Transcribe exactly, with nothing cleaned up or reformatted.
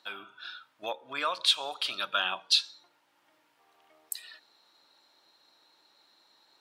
what we are talking about.